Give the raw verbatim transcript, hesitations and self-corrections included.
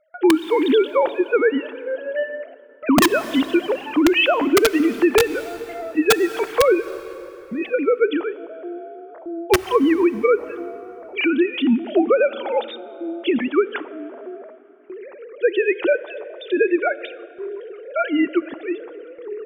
Le charme de la Vénus des Veines. Des années sont folles, mais ça ne va pas durer. Au premier bruit de botte, Joséphine prouve à la France qu'elle lui doit tout. La guerre éclate, c'est la débâcle. Paris est occupé.